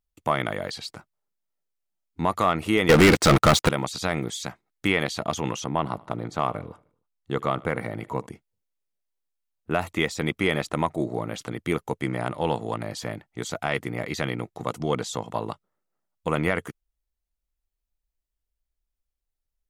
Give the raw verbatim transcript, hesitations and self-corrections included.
painajaisesta. Makaan Hien ja Virtsan kastelemassa sängyssä pienessä asunnossa Manhattanin saarella, joka on perheeni koti. Lähtiessäni pienestä makuuhuoneestani pilkkopimeään olohuoneeseen, jossa äitini ja isäni nukkuvat vuodessohvalla, olen järkyttynyt.